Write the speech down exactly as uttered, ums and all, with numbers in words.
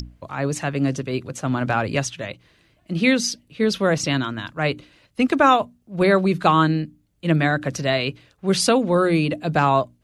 I was having a debate with someone about it yesterday. And here's here's where I stand on that, right? Think about where we've gone in America today. We're so worried about